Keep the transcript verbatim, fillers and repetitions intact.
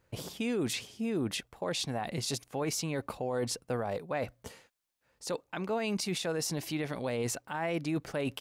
A huge, huge portion of that is just voicing your chords the right way. So I'm going to show this in a few different ways. I do play